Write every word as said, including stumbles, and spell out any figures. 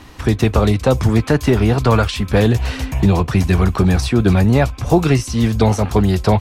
prêtés par l'État pouvaient atterrir dans l'archipel. Une reprise des vols commerciaux de manière progressive dans un premier temps